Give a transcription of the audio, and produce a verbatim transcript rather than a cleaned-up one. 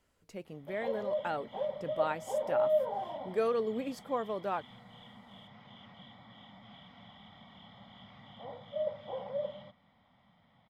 Taking very little out to buy stuff. Go to Louise Corville dot com.